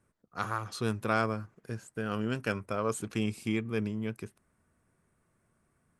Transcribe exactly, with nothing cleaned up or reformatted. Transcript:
Ah, su entrada. Este, a mí me encantaba ese fingir de niño que